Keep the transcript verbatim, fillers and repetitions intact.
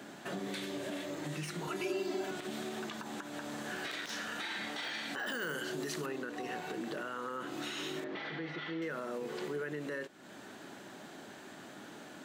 This morning, this morning nothing happened. Uh, basically, uh, we went in there.